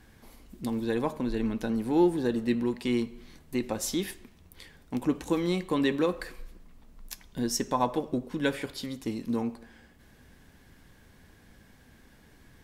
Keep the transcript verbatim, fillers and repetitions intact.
Donc vous allez voir quand vous allez monter un niveau, vous allez débloquer des passifs. Donc le premier qu'on débloque, euh, c'est par rapport au coût de la furtivité. Donc